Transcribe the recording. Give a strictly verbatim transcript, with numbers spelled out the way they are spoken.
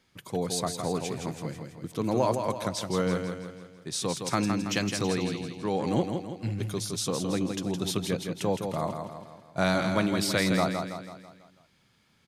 core psychology, haven't we? We've done a lot of podcasts where it's sort of tangentially brought up mm-hmm. because they're sort of linked to other subjects we talk about. Uh, and when you were saying that